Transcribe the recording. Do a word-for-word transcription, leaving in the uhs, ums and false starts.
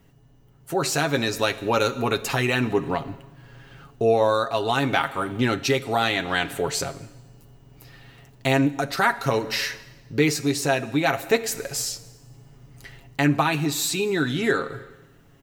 four seven is like what a what a tight end would run, or a linebacker. You know, Jake Ryan ran four seven. And a track coach basically said, we got to fix this. And by his senior year,